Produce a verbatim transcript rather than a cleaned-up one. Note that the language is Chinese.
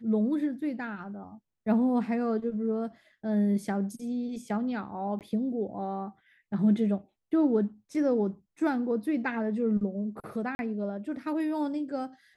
龙是最大的，然后还有就比如说，嗯，小鸡、小鸟、苹果，然后这种，就是我记得我转过最大的就是龙，可大一个了，就是它会用那个